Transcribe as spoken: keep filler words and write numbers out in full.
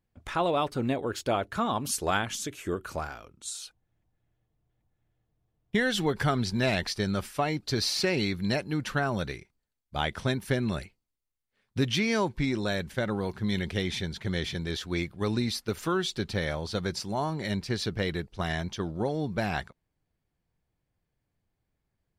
palo alto networks dot com slash secure clouds. Here's what comes next in the fight to save net neutrality by Clint Finley. The G O P-led Federal Communications Commission this week released the first details of its long-anticipated plan to roll back